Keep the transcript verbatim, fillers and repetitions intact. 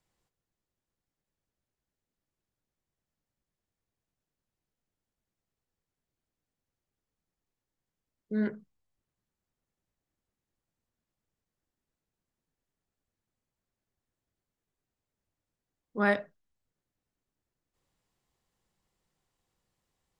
Mm. Ouais.